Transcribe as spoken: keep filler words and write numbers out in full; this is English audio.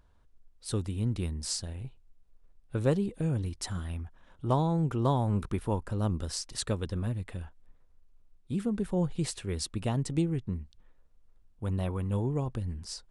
So the Indians say. A very early time, long, long before Columbus discovered America. Even before histories began to be written, when there were no robins,